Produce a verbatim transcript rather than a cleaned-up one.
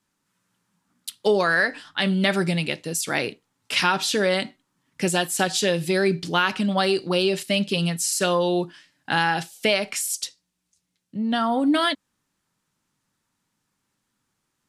Or I'm never going to get this right. Capture it, because that's such a very black and white way of thinking. It's so uh, fixed. No, not.